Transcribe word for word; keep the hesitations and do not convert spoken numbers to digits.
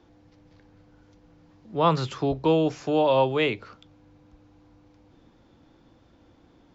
Want to go for a week?